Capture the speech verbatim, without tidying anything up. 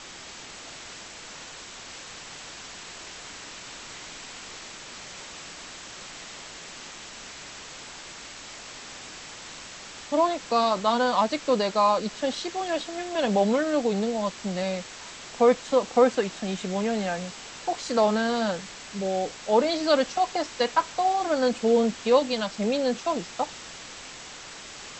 그러니까 나는 아직도 내가 이천십오 년, 십육 년에 머무르고 있는 것 같은데 벌써, 벌써 이천이십오 년이라니. 혹시 너는 뭐 어린 시절을 추억했을 때 딱 떠오르는 좋은 기억이나 재밌는 추억 있어?